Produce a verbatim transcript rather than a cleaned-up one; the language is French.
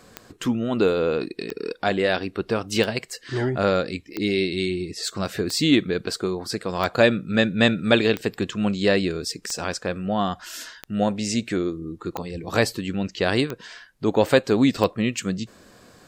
tout le monde euh, allait à Harry Potter direct, oui. euh, et, et, et c'est ce qu'on a fait aussi, parce qu'on sait qu'on aura quand même, même, même malgré le fait que tout le monde y aille, c'est que ça reste quand même moins, moins busy que, que quand il y a le reste du monde qui arrive. Donc en fait, oui, trente minutes, je me dis